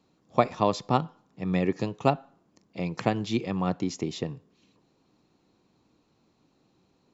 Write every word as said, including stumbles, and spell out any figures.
White House Park American Club and Kranji M R T Station